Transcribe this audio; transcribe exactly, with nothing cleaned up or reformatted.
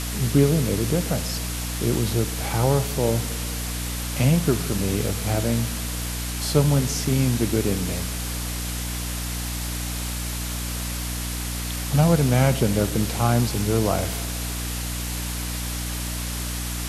really made a difference. It was a powerful anchor for me of having someone seeing the good in me. And I would imagine there have been times in your life